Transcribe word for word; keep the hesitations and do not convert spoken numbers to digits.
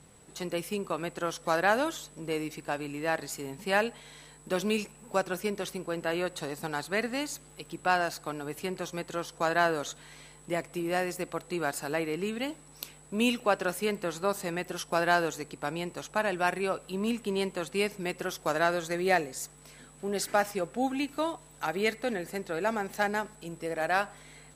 ochenta y cinco metros cuadrados de edificabilidad residencial, dos mil cuatrocientos cincuenta y ocho de zonas verdes, equipadas con novecientos metros cuadrados de actividades deportivas al aire libre, mil cuatrocientos doce metros cuadrados de equipamientos para el barrio y mil quinientos diez metros cuadrados de viales. Un espacio público abierto en el centro de la Manzana integrará